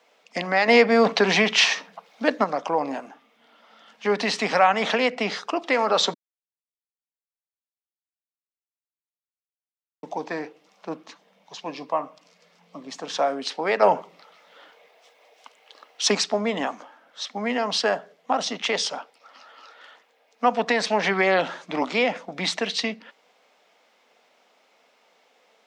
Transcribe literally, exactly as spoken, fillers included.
In meni je bil Tržič vedno naklonjen. Že v tistih ranih letih, kljub temu, da so kot je tudi gospod župan magister Sajovic povedal, se jih spominjam. Spominjam se marsičesa. No, potem smo živeli drugje, v Bistrici.